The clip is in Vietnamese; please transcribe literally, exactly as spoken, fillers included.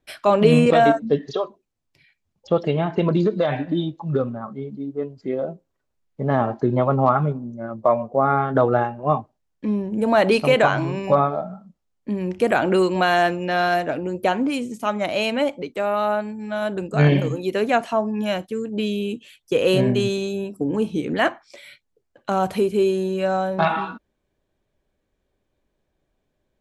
Còn Ừ, đi vậy thì, ờ, thì chốt chốt thế nhá. Thế mà đi rước đèn thì đi cung đường nào, đi đi bên phía thế nào, từ nhà văn hóa mình à, vòng qua đầu làng đúng không, ừ, nhưng mà đi cái xong đoạn xong qua. ừ, cái đoạn đường mà ờ, đoạn đường tránh đi sau nhà em ấy, để cho ờ, đừng có ảnh hưởng Ừ. gì tới giao thông nha, chứ đi trẻ em Ừ. đi cũng nguy hiểm lắm. Ờ, thì thì ờ, À,